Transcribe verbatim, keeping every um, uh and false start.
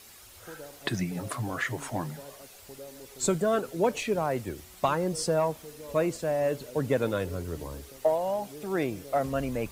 to the infomercial formula. So, Don, what should I do? Buy and sell, place ads, or get a nine hundred line? All three are money-making.